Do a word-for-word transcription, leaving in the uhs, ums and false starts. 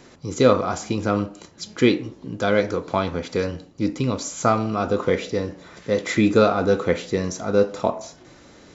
instead of asking some straight direct to the point question you think of some other question that trigger other questions other thoughts